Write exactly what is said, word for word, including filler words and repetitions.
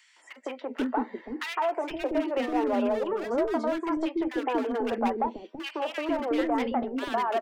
சிரிச்சுட்டு